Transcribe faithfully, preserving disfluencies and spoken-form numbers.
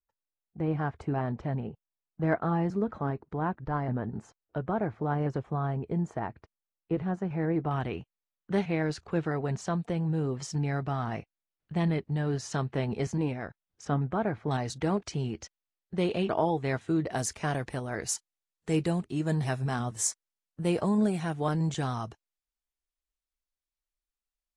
They have two antennae. Their eyes look like black diamonds. A butterfly is a flying insect. It has a hairy body. The hairs quiver when something moves nearby. Then it knows something is near. Some butterflies don't eat. They ate all their food as caterpillars. They don't even have mouths. They only have one job.